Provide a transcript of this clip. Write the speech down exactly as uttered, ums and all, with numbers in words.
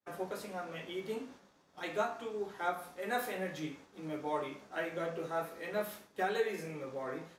focusing on my eating, I got to have enough energy in my body, I got to have enough calories in my body